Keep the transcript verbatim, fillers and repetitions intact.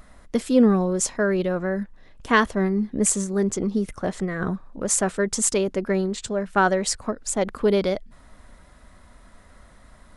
The funeral was hurried over. Catherine, Missus Linton Heathcliff now, was suffered to stay at the Grange till her father's corpse had quitted it.